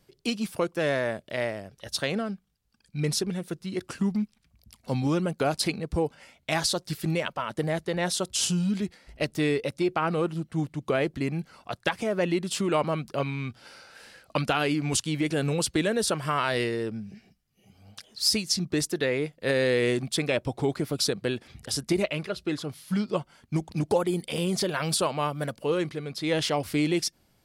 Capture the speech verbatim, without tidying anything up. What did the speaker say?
Ikke i frygt af, af, af træneren, men simpelthen fordi, at klubben og måden, man gør tingene på, er så definerbar. Den er, den er så tydelig, at, at det er bare noget, du, du, du gør i blinde. Og der kan jeg være lidt i tvivl om, om, om, om der er måske i virkeligheden nogle af spillerne, som har øh, set sine bedste dage. Øh, nu tænker jeg på Koke for eksempel. Altså det der angrebsspil, som flyder, nu, nu går det en anelse langsommere. Man har prøvet at implementere João Felix.